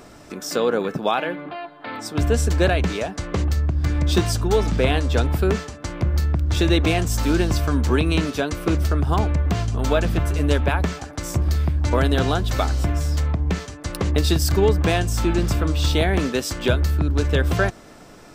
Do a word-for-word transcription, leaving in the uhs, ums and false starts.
Soda with water. So is this a good idea? Should schools ban junk food? Should they ban students from bringing junk food from home? Well, what if it's in their backpacks or in their lunch boxes? And should schools ban students from sharing this junk food with their friends?